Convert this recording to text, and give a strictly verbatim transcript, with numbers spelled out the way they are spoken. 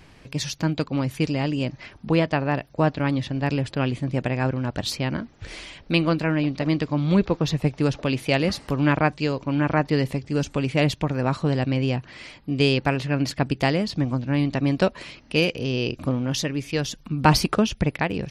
que eso es tanto como decirle a alguien voy a tardar cuatro años en darle esto la licencia para que abra una persiana. Me he encontrado en un ayuntamiento con muy pocos efectivos policiales, por una ratio, con una ratio de efectivos policiales por debajo de la media de para las grandes capitales. Me encontré en un ayuntamiento que eh, con unos servicios básicos precarios.